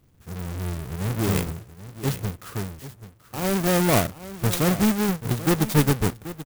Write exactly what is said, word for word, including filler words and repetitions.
Yeah, it's been crazy. I ain't gonna lie. For some people, it's good to take a break.